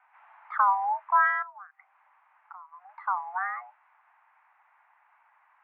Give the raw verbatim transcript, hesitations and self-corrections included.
土瓜灣講台灣